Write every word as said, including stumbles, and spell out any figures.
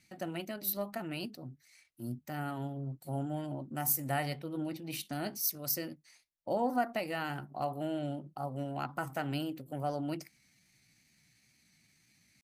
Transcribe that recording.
também tem o deslocamento. Então, como na cidade é tudo muito distante, se você ou vai pegar algum, algum apartamento com valor muito